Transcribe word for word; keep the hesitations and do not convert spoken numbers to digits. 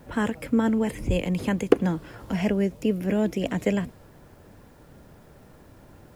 Parc Manwerthu yn Llandudno oherwydd difrod i adeiladu